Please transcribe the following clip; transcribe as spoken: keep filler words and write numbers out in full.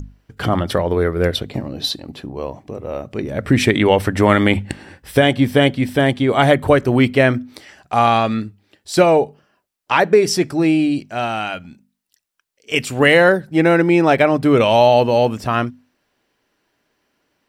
the comments are all the way over there, so I can't really see them too well. But uh, but yeah, I appreciate you all for joining me. Thank you, thank you, thank you. I had quite the weekend. Um, so I basically, um, it's rare, you know what I mean? Like I don't do it all all the time.